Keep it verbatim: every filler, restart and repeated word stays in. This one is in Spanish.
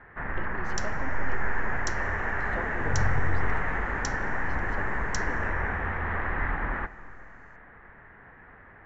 El principal componente son los recursos de especialmente de